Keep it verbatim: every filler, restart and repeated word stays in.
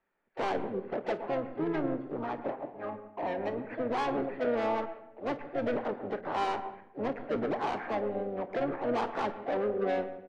在绿色的空气里起码叫ومن خلال الحوار نكسب الأصدقاء نكسب الآخرين نقيم علاقات سوية